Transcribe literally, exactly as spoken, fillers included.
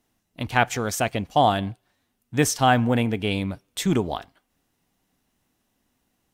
and capture a second pawn, this time winning the game two to one.